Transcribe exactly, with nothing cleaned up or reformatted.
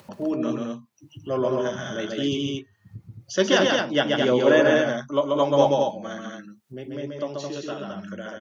พูดเนาะเราลองหาอะไรที่สักอย่างอย่างเดียวก็ได้นะลองลองบอกมาไม่ไม่ไม่ต้องเชื่อตามก็ได้